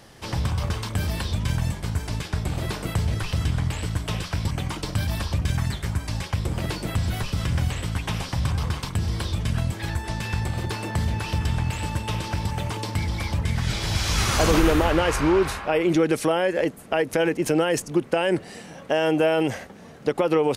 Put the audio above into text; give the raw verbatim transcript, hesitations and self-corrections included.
I was in a nice mood. I enjoyed the flight. I, I felt it, it's a nice, good time. And then the quadro was